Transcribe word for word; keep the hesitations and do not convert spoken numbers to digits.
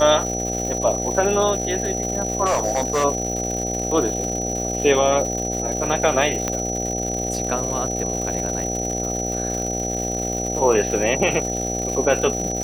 やっぱお金の経済的なところはもう本当、そうですよね。学生はなかなかないですから。時間はあってもお金がないというか。そうですね。そこがちょっと